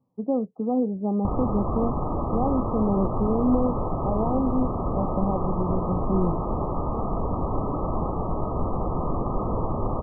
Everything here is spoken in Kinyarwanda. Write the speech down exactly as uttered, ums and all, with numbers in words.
kuko bitubahiriza amategeko babikomerekeyemo abandi bakahabura ubuzima.